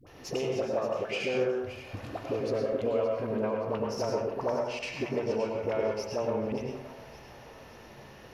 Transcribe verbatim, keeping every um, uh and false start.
Seems like that for sure. There's like oil coming out one side of the clutch because of what the guy was telling me.